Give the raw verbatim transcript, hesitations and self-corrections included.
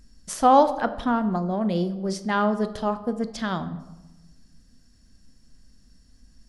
Assault upon Maloney was now the talk of the town.